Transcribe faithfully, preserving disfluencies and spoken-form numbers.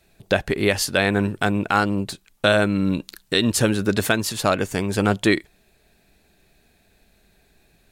deputy yesterday, and and and um, in terms of the defensive side of things, and I do.